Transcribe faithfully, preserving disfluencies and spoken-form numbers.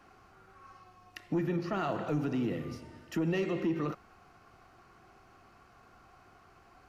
We've been proud over the years to enable people